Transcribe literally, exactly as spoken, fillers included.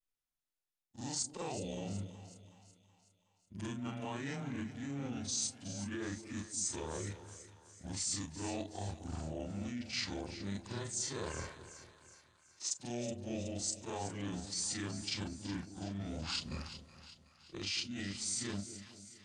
Zdałam. Бедна моя любимом стуле Кицай восседал огромный черный котяра. Стол был уставлен всем, чем только можно. Точнее, всем